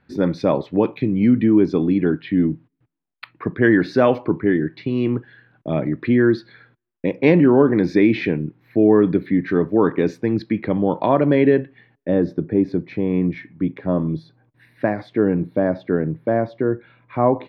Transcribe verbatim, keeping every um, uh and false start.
themselves. What can you do as a leader to prepare yourself, prepare your team, uh, your peers, and your organization for the future of work as things become more automated, as the pace of change becomes faster and faster and faster? How